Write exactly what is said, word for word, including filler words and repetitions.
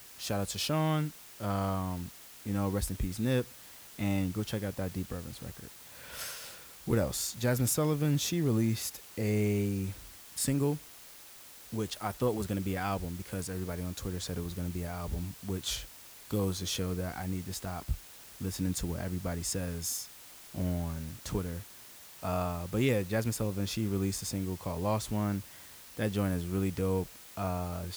shout out to Sean. Um, you know, rest in peace, Nip. And go check out that Deep Reverence record. What else? Jasmine Sullivan, she released a single, which I thought was going to be an album because everybody on Twitter said it was going to be an album, which goes to show that I need to stop listening to what everybody says on Twitter. Uh, but yeah, Jasmine Sullivan, she released a single called Lost One. That joint is really dope. Uh,